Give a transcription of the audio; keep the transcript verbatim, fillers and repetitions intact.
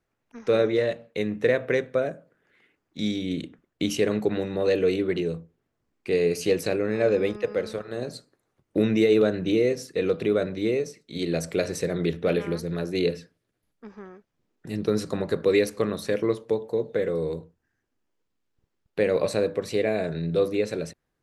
Ujú. Todavía entré a prepa y hicieron como un modelo híbrido, que si el salón era de veinte Mm, personas, un día iban diez, el otro iban diez y las clases eran virtuales los ujú, demás días. ujú. Entonces como que podías conocerlos poco, pero, pero, o sea, de por sí eran dos días a la semana.